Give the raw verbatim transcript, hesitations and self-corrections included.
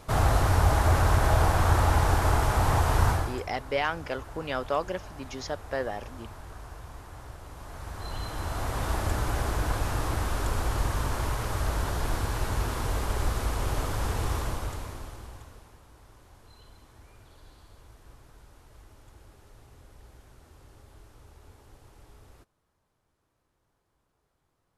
Ebbe anche alcuni autografi di Giuseppe Verdi.